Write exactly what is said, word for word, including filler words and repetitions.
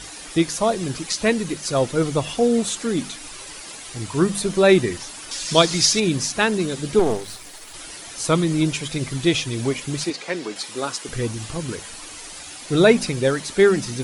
The excitement extended itself over the whole street, and groups of ladies might be seen standing at the doors, some in the interesting condition in which Missus Kenwigs had last appeared in public, relating their experiences of